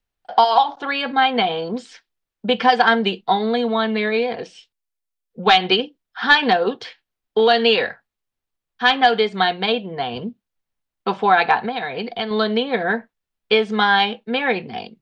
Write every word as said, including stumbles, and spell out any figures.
all three of my names because I'm the only one there is. Wendy, High Note, Lanier. High Note is my maiden name before I got married, and Lanier is my married name.